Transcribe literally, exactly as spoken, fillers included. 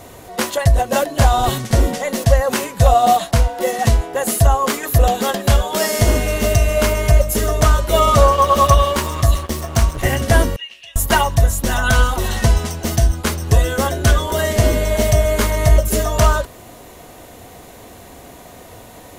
Trend them don't know. Anywhere we go, yeah, that's how we flow. On the way to our goals, and nothing can stop us now. We're on the way to our